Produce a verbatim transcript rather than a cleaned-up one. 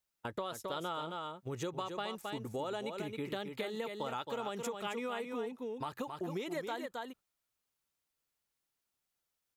धाकटो आसतना म्हज्या बापायन फुटबॉल आनी क्रिकेटांत केल्ल्या पराक्रमांच्यो काणयो आयकून म्हाका उमेद येताली.